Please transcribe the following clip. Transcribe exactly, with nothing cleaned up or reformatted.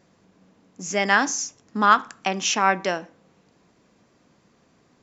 Zenas Marc and Sharde